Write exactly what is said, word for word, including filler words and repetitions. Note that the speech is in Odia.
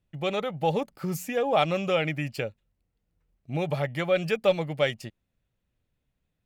ଜୀବନରେ ବହୁତ ଖୁସି ଆଉ ଆନନ୍ଦ ଆଣିଦେଇଚ । ମୁଁ ଭାଗ୍ୟବାନ ଯେ ତମକୁ ପାଇଚି ।